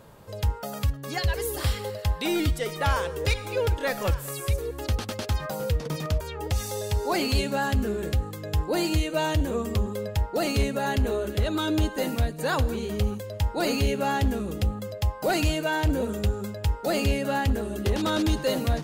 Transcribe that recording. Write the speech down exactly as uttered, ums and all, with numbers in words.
Yana bisa D J Dan Big Youth Records. Wigibano, wigibano, wigibano, le mamite nwazawi. Wigibano, wigibano, wigibano, le mamite nwazawi.